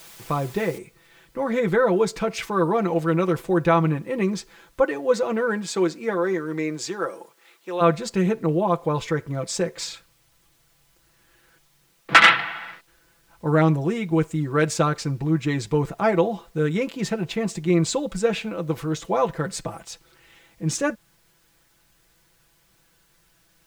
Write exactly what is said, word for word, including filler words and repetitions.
five day. Jorge Vera was touched for a run over another four dominant innings, but it was unearned, so his E R A remained zero. He allowed just a hit and a walk while striking out six. Around the league, with the Red Sox and Blue Jays both idle, the Yankees had a chance to gain sole possession of the first wildcard spots. Instead,